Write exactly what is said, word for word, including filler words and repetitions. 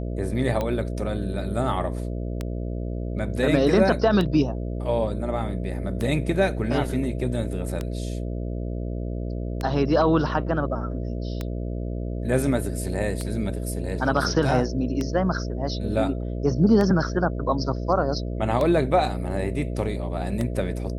يا زميلي هقول لك الطريقه اللي اللي انا اعرفها مبدئيا تمام، اللي انت كده. بتعمل بيها. اه اللي انا بعمل بيها مبدئيا كده، كلنا حلو. عارفين ان الكبده ما تتغسلش. اهي دي اول حاجه انا ما بعملهاش. لازم ما تغسلهاش، لازم ما تغسلهاش انا لو بغسلها يا غسلتها. زميلي، ازاي ما اغسلهاش يا زميلي؟ لا، يا زميلي لازم اغسلها، بتبقى مصفره يا اسطى. ما انا هقول لك بقى، ما هي دي الطريقه بقى، ان انت بتحط